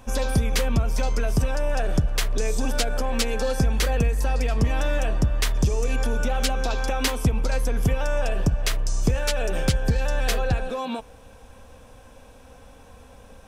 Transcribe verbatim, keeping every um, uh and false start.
Sexy, demasiado placer. Le gusta conmigo, siempre le sabía miel. Yo y tu diabla pactamos, siempre es el fiel. Fiel, fiel. Yo la como.